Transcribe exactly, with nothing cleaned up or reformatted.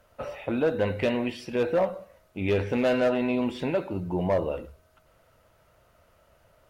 Tḥella-d amkan wis tlata gar tmanaɣin yumsen akk deg umaḍal.